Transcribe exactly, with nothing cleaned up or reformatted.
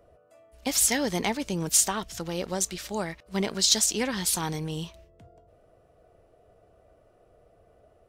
If so, then everything would stop the way it was before, when it was just Iroha-san and me.